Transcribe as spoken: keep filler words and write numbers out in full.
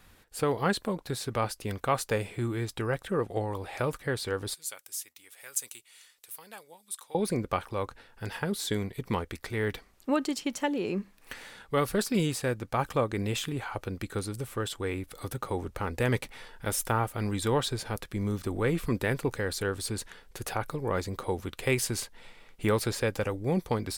So I spoke to Sebastian Koste, who is Director of Oral Healthcare Services at the City of Helsinki, to find out what was causing the backlog and how soon it might be cleared. What did he tell you? Well, firstly, he said the backlog initially happened because of the first wave of the COVID pandemic, as staff and resources had to be moved away from dental care services to tackle rising COVID cases. He also said that at one point the